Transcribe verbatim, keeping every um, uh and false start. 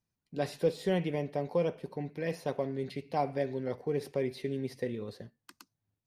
La situazione diventa ancora più complessa quando in città avvengono alcune sparizioni misteriose.